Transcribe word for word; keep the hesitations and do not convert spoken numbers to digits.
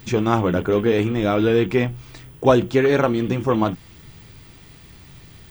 ¿verdad? Creo que es innegable de que cualquier herramienta informática